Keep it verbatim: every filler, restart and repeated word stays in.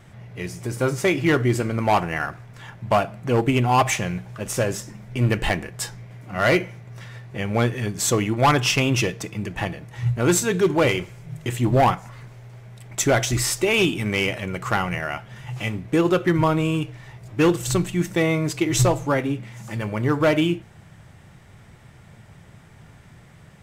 is, this doesn't say it here because I'm in the modern era, but there will be an option that says independent. All right, and when, so you want to change it to independent. Now this is a good way, if you want, to actually stay in the in the Crown era and build up your money, build some few things, get yourself ready, and then when you're ready,